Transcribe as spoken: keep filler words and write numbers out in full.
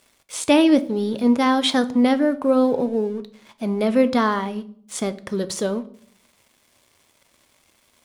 "Stay with me, and thou shalt never grow old and never die," said Calypso.